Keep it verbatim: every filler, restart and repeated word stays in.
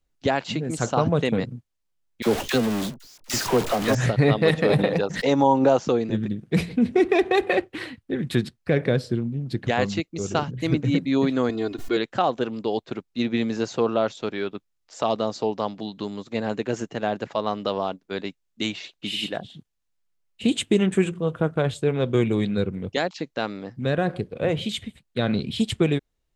Gerçek mi, saklambaç sahte mi? Oyunu. Yok canım. Discord'dan nasıl saklambaç oynayacağız? Among Us Ne oynadık. bileyim. Ne bileyim, çocuk arkadaşlarım deyince kafam Gerçek mi, gitti oraya. sahte mi diye bir oyun oynuyorduk. Böyle kaldırımda oturup birbirimize sorular soruyorduk. Sağdan soldan bulduğumuz, genelde gazetelerde falan da vardı böyle değişik bilgiler. Hiç benim çocukluk arkadaşlarımla böyle oyunlarım yok. Gerçekten mi? Merak et. E, hiçbir yani hiç böyle